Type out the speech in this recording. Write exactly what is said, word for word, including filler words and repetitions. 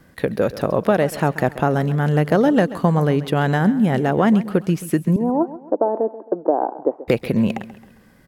کردوتەوە بەڕێز هاوکار پاڵانیمان لەگەڵە لە کۆمەڵی جوانان یا لاوانی کوردی سیدنیەوە سەبارەت بە دەستپێکردنیە.